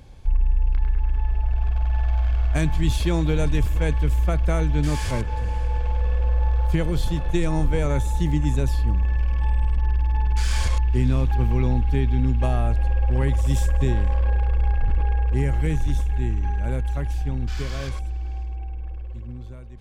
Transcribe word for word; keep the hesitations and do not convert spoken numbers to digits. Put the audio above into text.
Intuition de la défaite fatale de notre être, férocité envers la civilisation et notre volonté de nous battre pour exister et résister à l'attraction terrestre qui nous a